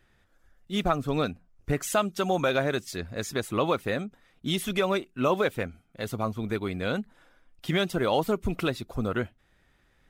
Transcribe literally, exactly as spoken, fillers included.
이 방송은 백삼 점 오 메가헤르츠 에스비에스 러브 에프엠, 이수경의 러브 에프엠에서 방송되고 있는 김현철의 어설픈 클래식 코너를